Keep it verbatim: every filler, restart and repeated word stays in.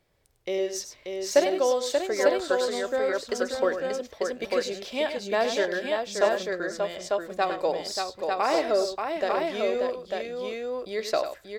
is, is setting goals setting for your setting personal growth is important, is important because you can't because you measure, can't measure self self without goals. Without goals. I hope I that, hope you, that you yourself